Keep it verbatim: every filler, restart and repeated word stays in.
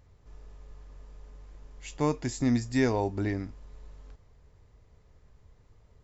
что ты с ним сделал блин